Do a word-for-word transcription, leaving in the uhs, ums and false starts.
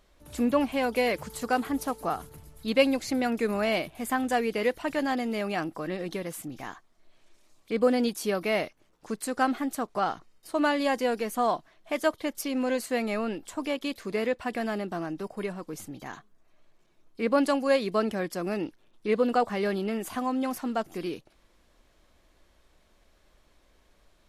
중동 해역에 구축함 한 척과 이백육십 명 규모의 해상자위대를 파견하는 내용의 안건을 의결했습니다. 일본은 이 지역에 구축함 한 척과 소말리아 지역에서 해적 퇴치 임무를 수행해온 초계기 두 대를 파견하는 방안도 고려하고 있습니다. 일본 정부의 이번 결정은 일본과 관련 있는 상업용 선박들이